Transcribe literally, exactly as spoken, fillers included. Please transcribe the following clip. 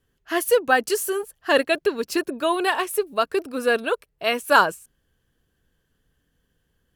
ہسہِ بچہٕ سٕنز حرکتہٕ وٕچھتھ گوٚو نہٕ اسہ وقت گزرنک احساس۔